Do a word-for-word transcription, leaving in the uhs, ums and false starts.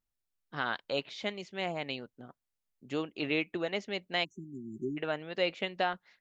हाँ, एक्शन इसमें है नहीं उतना। जो रेड टू है ना, इसमें इतना एक्शन नहीं है। रेड वन में तो एक्शन था,